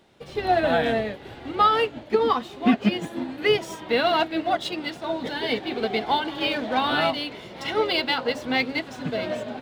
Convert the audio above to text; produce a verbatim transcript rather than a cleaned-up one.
My gosh, what is this, Bill? I've been watching this all day. People have been on here riding. Tell me about this magnificent beast.